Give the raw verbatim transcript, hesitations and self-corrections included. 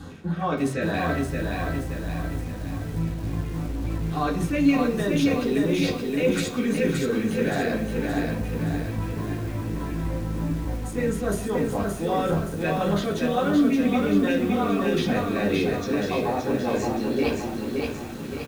Hadiseler, hadiseler, hadiseler, hadiseler. Hadise yerinden çekilmiş ekskluzif görüntüler. Sensasyon faktlar ve tamaşaçıların birbirinden bir şerleri.